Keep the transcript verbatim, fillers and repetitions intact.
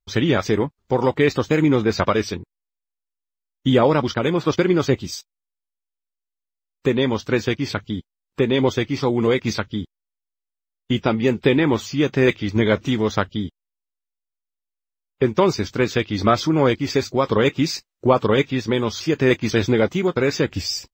sería cero, por lo que estos términos desaparecen. Y ahora buscaremos los términos x. Tenemos tres x aquí. Tenemos x o uno x aquí. Y también tenemos siete x negativos aquí. Entonces tres x más uno x es cuatro x, cuatro x menos siete x es negativo tres x.